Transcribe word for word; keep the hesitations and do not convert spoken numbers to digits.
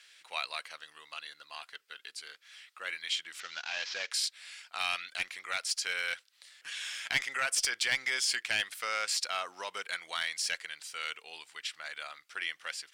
quite like having real money in the market, but it's a great initiative from the A S X. Um, and congrats to and congrats to Jengas, who came first, uh, Robert and Wayne second and third, all of which made um, pretty impressive